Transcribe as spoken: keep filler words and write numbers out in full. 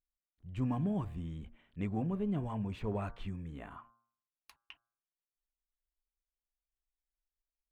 Jumamothi niguo muthenya wa mwisho wa kiumia.